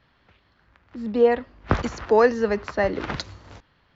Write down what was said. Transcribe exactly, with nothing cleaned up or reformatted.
сбер использовать салют